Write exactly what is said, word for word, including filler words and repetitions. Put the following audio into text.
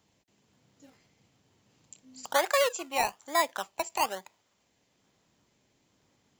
сколько я тебе лайков поставил